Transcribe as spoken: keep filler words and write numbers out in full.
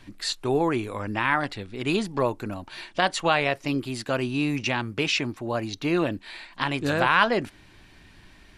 story or narrative. It is broken up. That's why I think he's got a huge ambition for what he's doing, and it's yeah. valid.